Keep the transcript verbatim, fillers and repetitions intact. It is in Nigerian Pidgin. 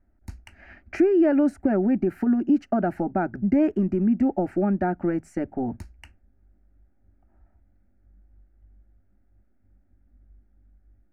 Three yellow square wey dey follow each other for back dey in the middle of one dark red circle.